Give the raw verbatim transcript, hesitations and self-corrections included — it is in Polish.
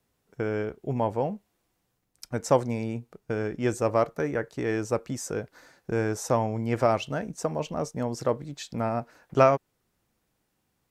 umową, co w niej jest zawarte, jakie zapisy są nieważne i co można z nią zrobić na, dla